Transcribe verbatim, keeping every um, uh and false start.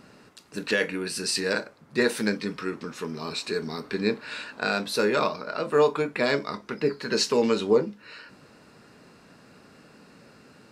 the Jaguars this year. Definite improvement from last year in my opinion. Um, so yeah, overall good game. I predicted a Stormers win.